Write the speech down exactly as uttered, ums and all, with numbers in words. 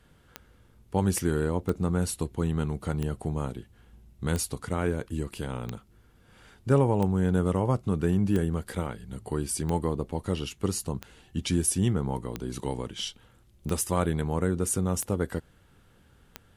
Pomislio je opet na mesto po imenu Kanjakumari, mesto kraja i okeana. Delovalo mu je neverovatno da Indija ima kraj na koji si mogao da pokažeš prstom i čije si ime mogao da izgovoriš, da stvari ne moraju da se nastave kako